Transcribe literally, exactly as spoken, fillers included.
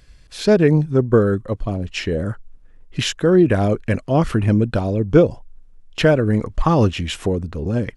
Setting the Berg upon a chair, he scurried out and offered him a dollar bill, chattering apologies for the delay.